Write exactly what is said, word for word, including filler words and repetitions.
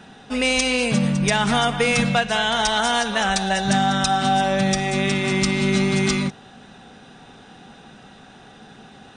में यहाँ बेपदा ला ला ला।